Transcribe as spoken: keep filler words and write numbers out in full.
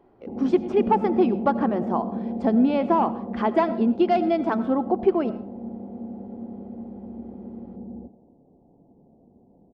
구십칠 퍼센트에 육박하면서 전미에서 가장 인기가 있는 장소로 꼽히고 있다.